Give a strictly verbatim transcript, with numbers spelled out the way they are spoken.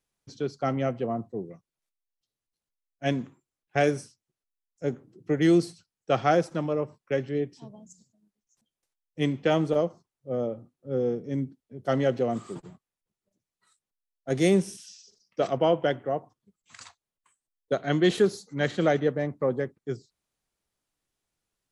Minister's Kamyab Jawan program, and has uh, produced the highest number of graduates in terms of uh, uh, in Kamyab Jawan program. Against the above backdrop, the ambitious National Idea Bank project is